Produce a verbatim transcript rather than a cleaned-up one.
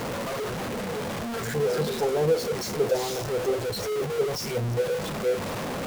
Diversos poblados explotaban los recursos, produciendo